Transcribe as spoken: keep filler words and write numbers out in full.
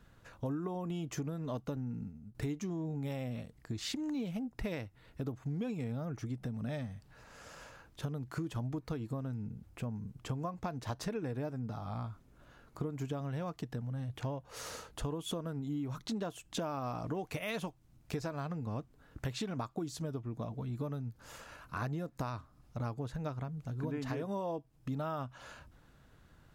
언론이 주는 어떤 대중의 그 심리 행태에도 분명히 영향을 주기 때문에 저는 그 전부터 이거는 좀 전광판 자체를 내려야 된다. 그런 주장을 해왔기 때문에 저, 저로서는 이 확진자 숫자로 계속 계산을 하는 것, 백신을 맞고 있음에도 불구하고 이거는 아니었다라고 생각을 합니다. 그건 자영업이나